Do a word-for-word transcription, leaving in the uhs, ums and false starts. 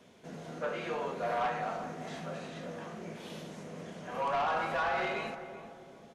त्वदीयोदराय स्पर्शः नमो राधिकायै